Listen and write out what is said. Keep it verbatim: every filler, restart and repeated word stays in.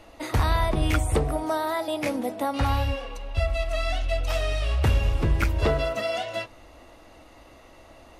Aris kumali ng batamang